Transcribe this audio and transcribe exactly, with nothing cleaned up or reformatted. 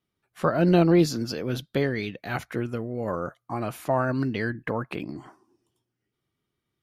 For unknown reasons it was buried after the war on a farm near Dorking.